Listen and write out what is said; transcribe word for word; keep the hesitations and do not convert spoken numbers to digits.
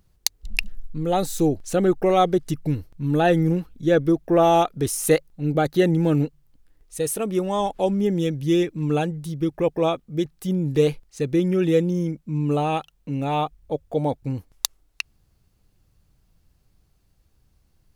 Mlan so sama iklola betikun mlan enyunu yebe klola besek ngbakie nimanu sesran bie wa omie bie mlan di be klola betinde sebe nyoliani mla nga okomakun